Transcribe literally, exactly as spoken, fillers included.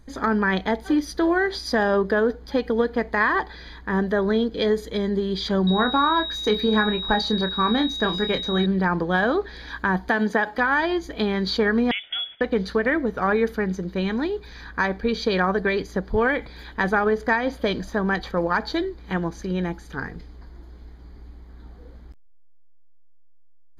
on my Etsy store, so go take a look at that. Um, the link is in the show more box. If you have any questions or comments, don't forget to leave them down below. Uh, thumbs up, guys, and share me on Facebook and Twitter with all your friends and family. I appreciate all the great support. As always, guys, thanks so much for watching, and we'll see you next time.